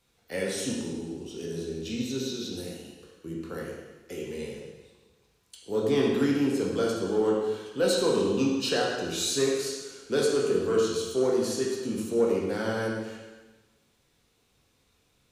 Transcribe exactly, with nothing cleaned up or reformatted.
as Super Rules. It is in Jesus' name we pray. Amen. Well, again, greetings and bless the Lord. Let's go to Luke chapter six. Let's look at verses forty-six through forty-nine.